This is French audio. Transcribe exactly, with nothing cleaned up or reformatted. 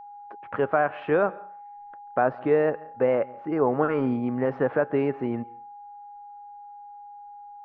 je préfère ça parce que, ben, tu sais, au moins, il me laissait flatter, tu sais,